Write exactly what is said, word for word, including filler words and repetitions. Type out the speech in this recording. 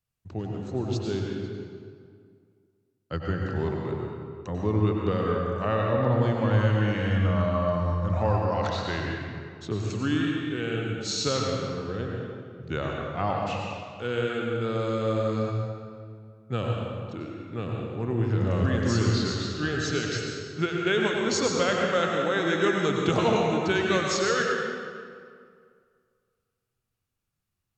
point that Florida State, I think a little bit, a little bit better. I, I'm gonna leave Miami and uh, and Hard Rock Stadium. So three and seven, right? Yeah. Ouch. And uh, no, dude, no. What do we have? No, three and six. Three and six. They, they, this is a back-to-back away. They go to the Dome to take on Syracuse.